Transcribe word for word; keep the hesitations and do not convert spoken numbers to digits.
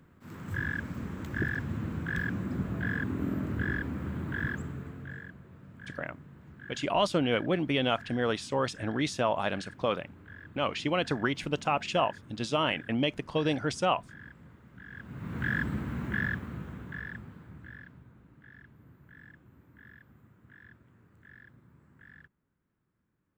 But she also knew it wouldn't be enough to merely source and resell items of clothing. No, she wanted to reach for the top shelf and design and make the clothing herself.